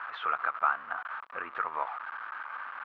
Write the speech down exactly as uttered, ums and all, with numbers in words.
e sulla capanna ritrovò